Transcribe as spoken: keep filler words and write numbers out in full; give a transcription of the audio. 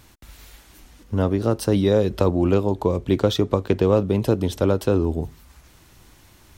Nabigatzailea eta bulegoko aplikazio pakete bat behintzat instalatzea dugu.